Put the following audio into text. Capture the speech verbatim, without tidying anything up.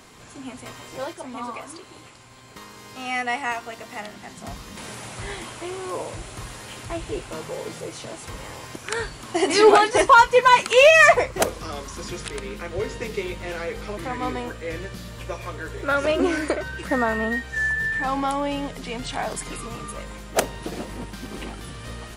some hand sanitizer. You're like a mom. Hands are sticky. And I have like a pen and a pencil. Ew. I hate bubbles. They stress me out. Ew, one just popped in my ear! Um, Sister Speedy, I'm always thinking, and I hope you're in the Hunger Games. Moaming. Promoting. Promoting James Charles because he needs it.